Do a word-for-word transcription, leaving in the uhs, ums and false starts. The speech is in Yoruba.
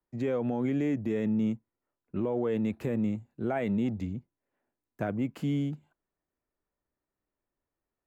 jẹ́ ọmọ orílẹ̀-èdè ẹni lọ́wọ́ ẹnikẹ́ni láì nídìí tàbí kí